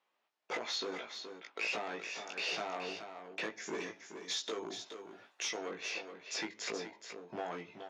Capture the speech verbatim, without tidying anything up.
prosser, llaeth, llaw, cegddu, stow, troell, teitl, moi.